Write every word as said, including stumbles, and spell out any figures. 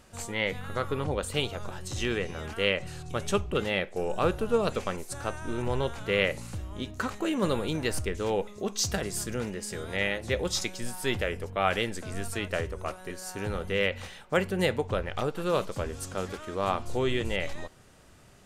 ですね、価格の方がせんひゃくはちじゅうえんなんで、まあ、ちょっとねこうアウトドアとかに使うものってかっこいいものもいいんですけど落ちたりするんですよね。で落ちて傷ついたりとかレンズ傷ついたりとかってするので、割とね僕はねアウトドアとかで使うときはこういうね